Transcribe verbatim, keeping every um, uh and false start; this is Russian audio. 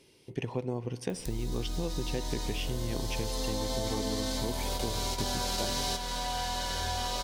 переходного процесса не должно означать прекращение участия международного сообщества в Узбекистане.